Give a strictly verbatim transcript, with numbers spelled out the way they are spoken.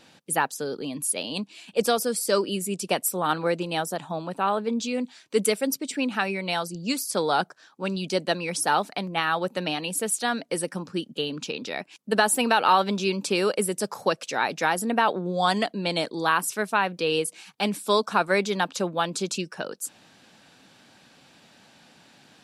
is absolutely insane. It's also so easy to get salon-worthy nails at home with Olive and June. The difference between how your nails used to look when you did them yourself and now with the Mani system is a complete game changer. The best thing about Olive and June too is it's a quick dry. Dries in about one minute, lasts for five days, and full coverage in up to one to two coats.